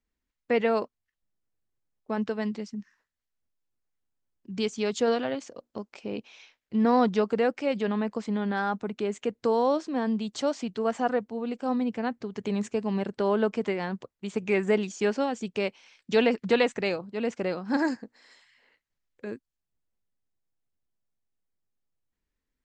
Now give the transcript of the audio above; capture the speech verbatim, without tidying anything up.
Pero, ¿cuánto vendría siendo? ¿Dieciocho dólares? O- Ok. No, yo creo que yo no me cocino nada porque es que todos me han dicho, si tú vas a República Dominicana, tú te tienes que comer todo lo que te dan. Dice que es delicioso, así que yo les, yo les creo, yo les creo.